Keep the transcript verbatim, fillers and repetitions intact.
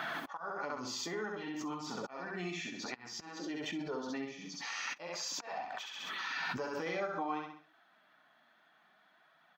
part of the sphere of influence of other nations and sensitive to those nations, expect that they are going